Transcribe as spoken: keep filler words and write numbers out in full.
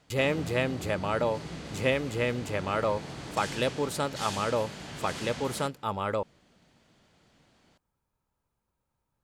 झेम झेम झेमाडो, झेम झेम झेमाडो, फाटल्या पोरसांत आंबाडो, फाटल्या पोरसांत आंबाडो.